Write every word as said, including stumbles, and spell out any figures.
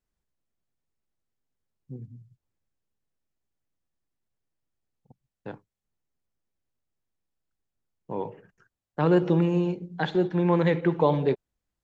হুম, হুম, আচ্ছা। ও, তাহলে তুমি আসলে তুমি মনে হয় একটু কম দেখো।